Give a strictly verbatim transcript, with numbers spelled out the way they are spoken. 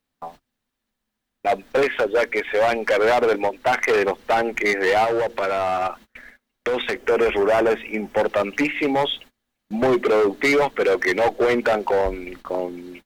la empresa ya que se va a encargar del montaje de los tanques de agua para dos sectores rurales importantísimos, muy productivos, pero que no cuentan con, con